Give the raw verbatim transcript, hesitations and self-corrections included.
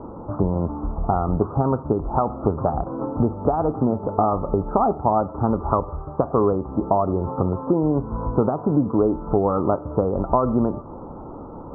scene, um, the camera shake helps with that. The staticness of a tripod kind of helps separate the audience from the scene, so that could be great for, let's say, an argument